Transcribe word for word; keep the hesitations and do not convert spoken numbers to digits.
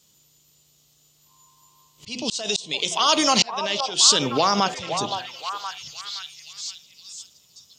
People say this to me, if I do not have the nature of sin, why am I tempted?